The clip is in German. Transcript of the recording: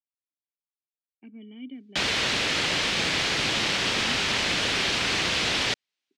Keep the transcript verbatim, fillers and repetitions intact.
Aber leider bleibt